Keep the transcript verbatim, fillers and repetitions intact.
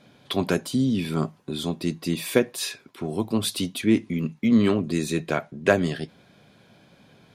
Tentatives ont été faites pour reconstituer une union des États d'Amérique.